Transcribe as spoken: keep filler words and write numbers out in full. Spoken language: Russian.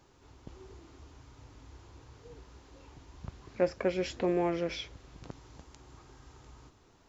расскажи что можешь